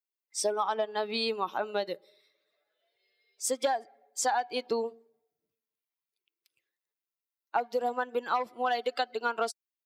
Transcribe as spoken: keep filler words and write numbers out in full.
Sallallahu ala Nabi Muhammad. Sejak saat itu Abdurrahman bin Auf mulai dekat dengan Rasul